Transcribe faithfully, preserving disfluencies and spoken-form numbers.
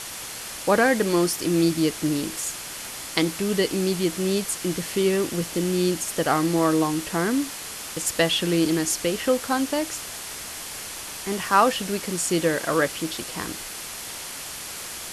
What are the most immediate needs? And do the immediate needs interfere with the needs that are more long-term, especially in a spatial context? And how should we consider a refugee camp?